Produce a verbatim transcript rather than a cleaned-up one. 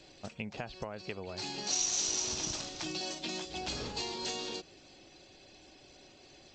in cash prize giveaway.